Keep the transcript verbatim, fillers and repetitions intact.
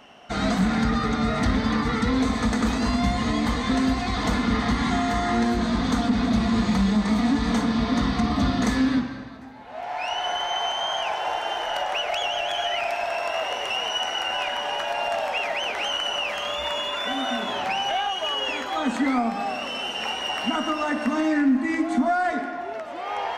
Nothing like playing in Detroit.